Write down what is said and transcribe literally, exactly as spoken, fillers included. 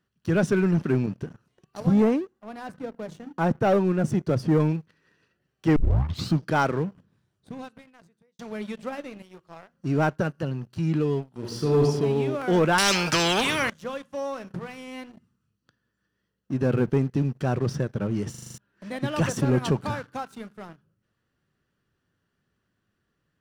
Quiero hacerle una pregunta. ¿Quién ha estado en una situación que su carro iba tan tranquilo, gozoso, orando, y de repente un carro se atraviesa y casi lo choca?